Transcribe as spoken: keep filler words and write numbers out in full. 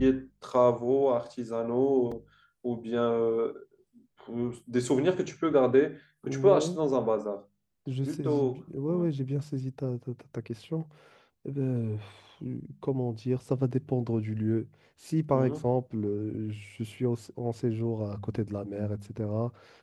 de travaux artisanaux ou bien euh, pour- des souvenirs que tu peux garder, que tu peux acheter Ouais, dans un bazar. je saisis. Plutôt, bi- Ouais, ouais. ouais, j'ai bien saisi ta, ta, ta- ta question. Eh ben, euh, comment dire, ça va dépendre du lieu. Si par Mhm, exemple euh, je suis au- en séjour à côté de la mer, et cetera,